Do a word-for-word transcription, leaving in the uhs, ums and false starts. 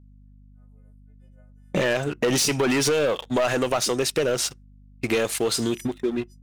É, ele simboliza uma renovação da esperança, que ganha força no último filme.